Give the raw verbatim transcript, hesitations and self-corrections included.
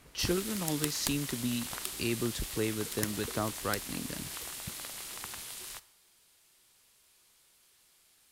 Children always seem to be able to play with them without frightening them.